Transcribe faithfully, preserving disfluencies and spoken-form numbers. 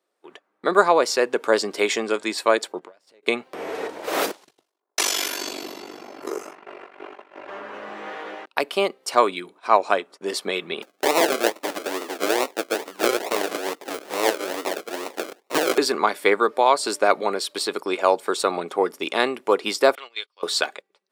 Remember how I said the presentations of these fights were breathtaking? I can't tell you how hyped this made me. Isn't my favorite boss, as that one is specifically held for someone towards the end, but he's definitely a close second.